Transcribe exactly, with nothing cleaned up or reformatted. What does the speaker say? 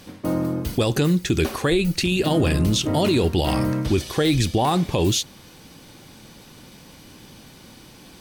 Welcome to the Craig T. Owens audio blog with Craig's blog posts